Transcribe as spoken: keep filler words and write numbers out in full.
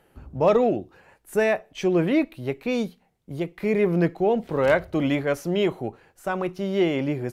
Барул – це чоловік, який є керівником проекту «Ліга сміху». Саме тієї Ліги